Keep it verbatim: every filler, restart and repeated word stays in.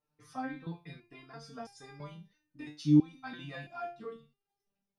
Fajro entenas la semojn de ĉiuj aliaj aĵoj.